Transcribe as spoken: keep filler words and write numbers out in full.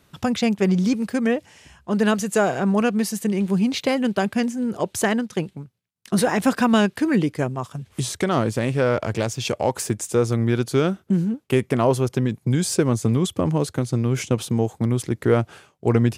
Nachbarn geschenkt, weil die lieben Kümmel. Und dann haben sie jetzt einen Monat, müssen sie es dann irgendwo hinstellen und dann können sie ihn abseihen und trinken. Also einfach kann man Kümmellikör machen. Ist genau, ist eigentlich ein, ein klassischer Augsitzer, sagen wir dazu. Mhm. Geht genauso was mit Nüsse, wenn du einen Nussbaum hast, kannst du einen Nussschnaps machen, einen Nusslikör oder mit